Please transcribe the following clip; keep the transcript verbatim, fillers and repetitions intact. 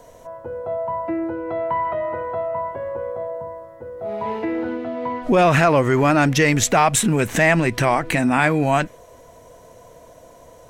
Well, hello everyone. I'm James Dobson with Family Talk, and I want